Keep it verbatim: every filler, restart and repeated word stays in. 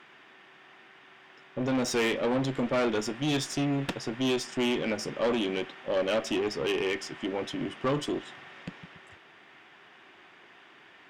And then I say I want to compile it as a V S T, as a V S three, and as an audio unit, or an R T S or A A X if you want to use Pro Tools.